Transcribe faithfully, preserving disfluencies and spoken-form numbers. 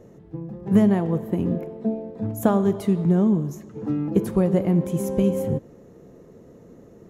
Then I will think, solitude knows it's where the empty space is.